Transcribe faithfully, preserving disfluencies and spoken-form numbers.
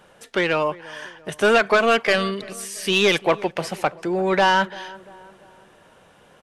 pero ¿estás de acuerdo que sí, el cuerpo pasa factura?